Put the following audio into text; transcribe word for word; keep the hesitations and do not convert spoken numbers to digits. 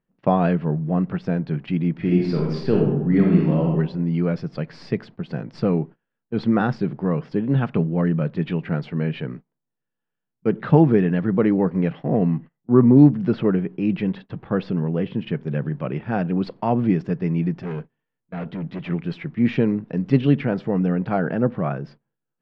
five or one percent of G D P, so it's still really low, whereas in the U S it's like six percent. So there's massive growth. They didn't have to worry about digital transformation. But COVID and everybody working at home removed the sort of agent-to-person relationship that everybody had. It was obvious that they needed to now do digital distribution and digitally transform their entire enterprise.